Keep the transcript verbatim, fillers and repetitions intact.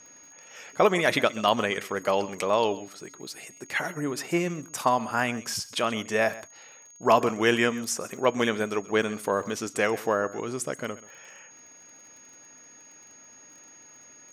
Colm Meaney actually got nominated for a Golden Globe. It was like, was it, the category was him, Tom Hanks, Johnny Depp, Robin Williams. I think Robin Williams ended up winning for Missus Doubtfire, but it was just that kind of...